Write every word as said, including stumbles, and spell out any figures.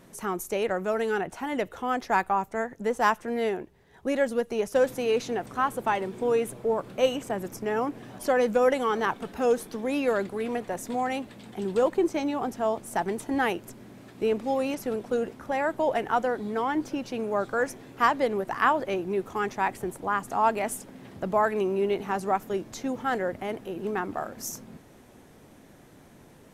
Towns State are voting on a tentative contract offer this afternoon. Leaders with the Association of Classified Employees, or A C E as it's known, started voting on that proposed three-year agreement this morning and will continue until seven tonight. The employees, who include clerical and other non-teaching workers, have been without a new contract since last August. The bargaining unit has roughly two hundred eighty members.